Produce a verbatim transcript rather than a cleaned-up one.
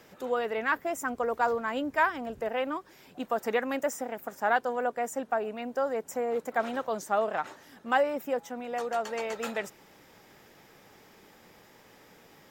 Tubo de drenaje, se han colocado una inca en el terreno y posteriormente se reforzará todo lo que es el pavimento de este, de este camino con Saorra. Más de dieciocho mil euros de, de inversión.